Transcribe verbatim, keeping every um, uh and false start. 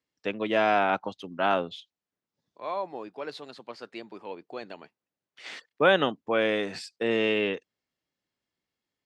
tengo ya acostumbrados. ¿Cómo? ¿Y cuáles son esos pasatiempos y hobbies? Cuéntame. Bueno, pues, eh